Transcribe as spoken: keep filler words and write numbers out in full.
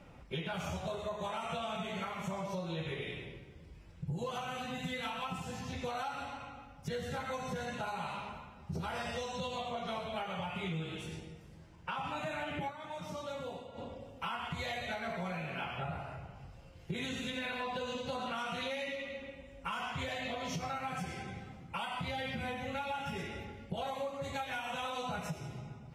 এটা সতর্ক করাতে হবে গ্রাম সংসদ লেভেলে। ভুয়া রাজনীতির আবার সৃষ্টি করার চেষ্টা করছেন তারা। সাড়ে চোদ্দ লক্ষ জব কার্ড বাতিল হয়েছে। আপনাদের আমি পরামর্শ দেব, আরটিআই কেন করেন না আপনারা? তিরিশ দিনের মধ্যে উত্তর না দিলে আরটিআই কমিশনার আছে, আরটিআই ট্রাইব্যুনাল আছে, পরবর্তীকালে আদালত আছে।